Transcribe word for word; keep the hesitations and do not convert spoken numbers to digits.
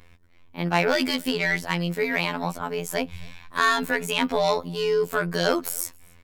And by really good feeders, I mean for your animals, obviously. Um, for example, you, for goats,